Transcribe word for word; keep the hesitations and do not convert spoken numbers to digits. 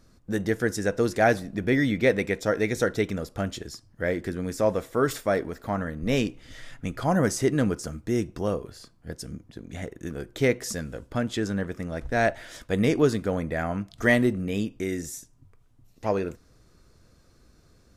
the difference is that those guys, the bigger you get, they get start they can start taking those punches, right? Because when we saw the first fight with Conor and Nate, I mean, Conor was hitting him with some big blows, right? Some, some the kicks and the punches and everything like that. But Nate wasn't going down. Granted, Nate is probably the